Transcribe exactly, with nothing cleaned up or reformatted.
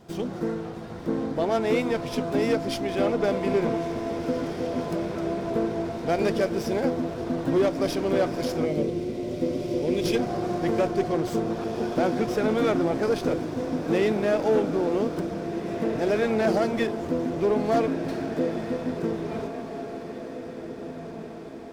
Bana neyin yakışıp neyi yakışmayacağını ben bilirim. Ben de kendisine bu yaklaşımını yaklaştıramadım. Onun için dikkatli konuşsun. Ben kırk senemi verdim arkadaşlar. Neyin ne olduğunu, nelerin ne hangi durumlar